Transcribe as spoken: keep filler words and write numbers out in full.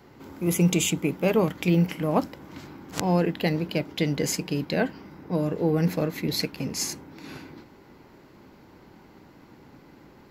using tissue paper or clean cloth, or it can be kept in desiccator or oven for a few seconds.